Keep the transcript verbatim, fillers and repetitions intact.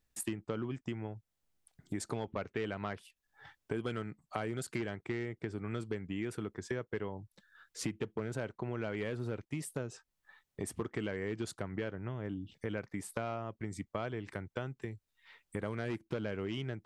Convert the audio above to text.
distinto al último y es como parte de la magia. Entonces, bueno, hay unos que dirán que, que son unos vendidos o lo que sea, pero si te pones a ver como la vida de esos artistas, es porque la vida de ellos cambiaron, ¿no? El, el artista principal, el cantante, era un adicto a la heroína,